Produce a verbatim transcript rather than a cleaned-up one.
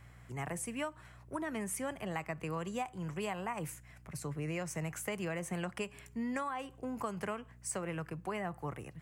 Recibió una mención en la categoría In Real Life por sus videos en exteriores en los que no hay un control sobre lo que pueda ocurrir.